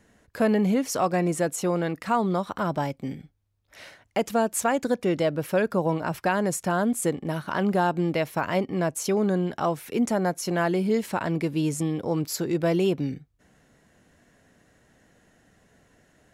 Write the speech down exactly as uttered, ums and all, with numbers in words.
können Hilfsorganisationen kaum noch arbeiten. Etwa zwei Drittel der Bevölkerung Afghanistans sind nach Angaben der Vereinten Nationen auf internationale Hilfe angewiesen, um zu überleben.